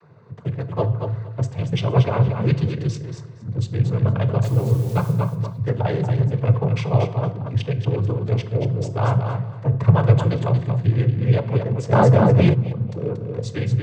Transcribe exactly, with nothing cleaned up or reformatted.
was technisch aber gar nicht nötig ist. Deswegen soll man einfach so Sachen machen, der leise in den Balkonschrauber, die Steckdose und der Strom ist da. Dann kann man natürlich auch noch viel mehr Potenzial geben. Und deswegen